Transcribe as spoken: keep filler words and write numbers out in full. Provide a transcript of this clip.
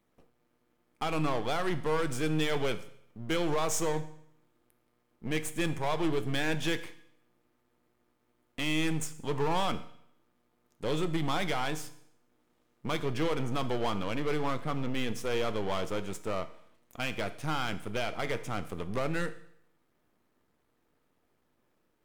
I don't know, Larry Bird's in there with Bill Russell, mixed in probably with Magic and LeBron. Those would be my guys. Michael Jordan's number one, though. Anybody want to come to me and say otherwise? I just, uh, I ain't got time for that. I got time for the runner.